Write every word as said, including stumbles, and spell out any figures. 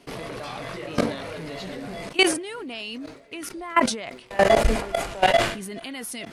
His new name is Magic. He's an innocent